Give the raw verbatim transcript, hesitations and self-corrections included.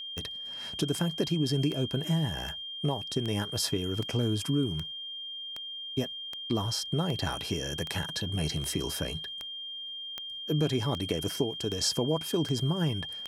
to the fact that he was in the open air, not in the atmosphere of a closed room. Yet last night out here the cat had made him feel faint. But he hardly gave a thought to this, for what filled his mind